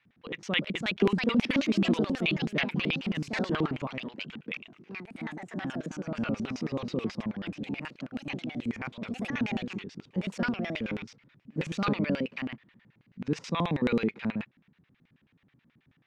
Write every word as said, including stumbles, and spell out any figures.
It's like it's, it's like those, those interchangeable things that make him so vital to the band. This is also a song where you have to you have to introduce this. This song really kind of this song really kind of this song really kind of